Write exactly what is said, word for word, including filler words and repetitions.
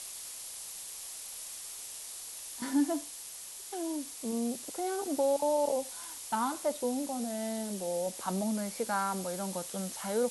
음 그냥 뭐 나한테 좋은 거는 뭐 밥 먹는 시간 뭐 이런 거 좀 자유롭게